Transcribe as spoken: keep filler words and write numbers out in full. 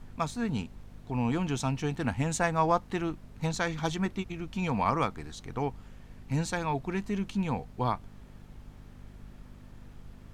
まあ、すでにこのよんじゅうさんちょうえんというのは返済が終わってる、返済始めている企業もあるわけですけど、返済が遅れている企業は